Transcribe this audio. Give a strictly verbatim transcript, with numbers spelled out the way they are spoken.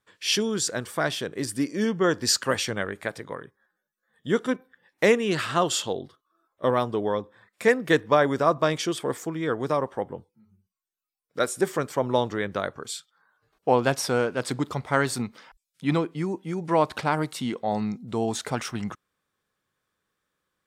Shoes and fashion is the uber discretionary category. You could, any household around the world can get by without buying shoes for a full year without a problem. That's different from laundry and diapers. Well, that's a, that's a good comparison. You know, you, you brought clarity on those cultural ingredients.